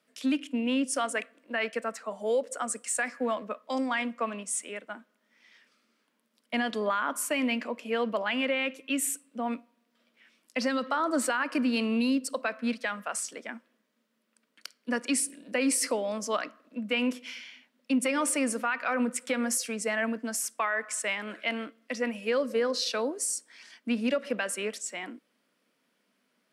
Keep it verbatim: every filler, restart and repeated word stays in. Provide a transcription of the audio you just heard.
klikt niet zoals ik, dat ik het had gehoopt als ik zag hoe we online communiceerden. En het laatste, en denk ik ook heel belangrijk, is dat er zijn bepaalde zaken die je niet op papier kan vastleggen. Dat is, dat is gewoon zo. Ik denk, in het Engels zeggen ze vaak, oh, er moet chemistry zijn, er moet een spark zijn. En er zijn heel veel shows die hierop gebaseerd zijn.